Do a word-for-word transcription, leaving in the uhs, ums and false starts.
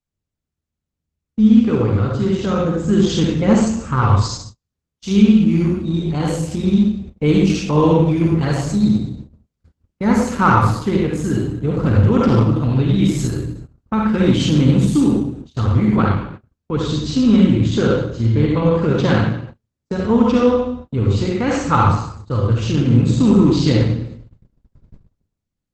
第一个我要介绍的字是 guest house，G U E S T H O U S E。guest house 这个字有很多种不同的意思，它可以是民宿、小旅馆，或是青年旅社及背包客栈。在欧洲，有些 guest house 走的是民宿路线。